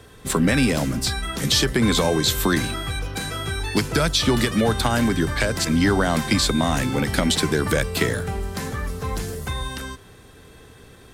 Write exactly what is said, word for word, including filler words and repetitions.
for many ailments, and shipping is always free. With Dutch, you'll get more time with your pets and year-round peace of mind when it comes to their vet care.